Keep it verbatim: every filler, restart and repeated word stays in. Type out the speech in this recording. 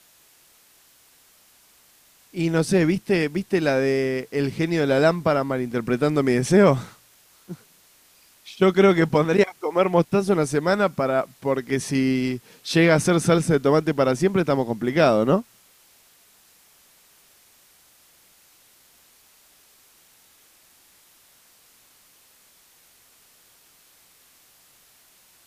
Y no sé, ¿viste, ¿viste la de El genio de la lámpara malinterpretando mi deseo? Yo creo que pondría a comer mostaza una semana para, porque si llega a ser salsa de tomate para siempre estamos complicados, ¿no?